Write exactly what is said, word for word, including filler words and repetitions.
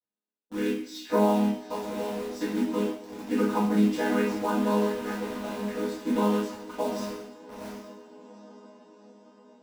With strong fundamentals in input, if a company generates one dollar in revenue, two dollars cost.